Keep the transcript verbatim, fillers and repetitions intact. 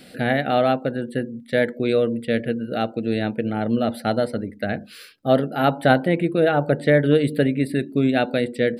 है। और आपका जैसे चैट कोई और भी चैट है तो आपको जो यहाँ पे नॉर्मल आप सादा सा दिखता है। और आप चाहते हैं कि कोई आपका चैट जो इस तरीके से कोई आपका इस चैट